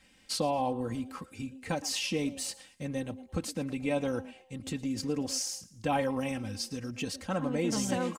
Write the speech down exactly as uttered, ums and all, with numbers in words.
saw where he he cuts shapes and then puts them together into these little dioramas that are just kind of amazing. So